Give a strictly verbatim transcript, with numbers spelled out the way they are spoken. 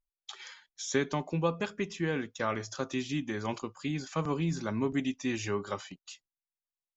C'est un combat perpétuel car les stratégies des entreprises favorisent la mobilité géographique.